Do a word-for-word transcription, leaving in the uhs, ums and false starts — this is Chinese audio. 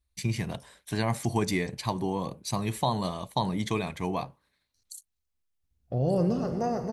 清闲的，再加上复活节，差不多相当于放了放了一周两周吧。哦，那那那